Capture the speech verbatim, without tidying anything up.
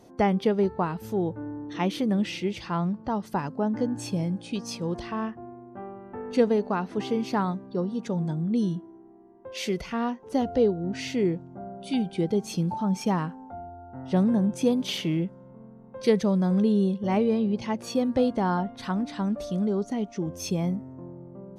但这位寡妇还是能时常到法官跟前去求他。这位寡妇身上有一种能力，使她在被无视、拒绝的情况下仍能坚持。这种能力来源于她谦卑地常常停留在主前，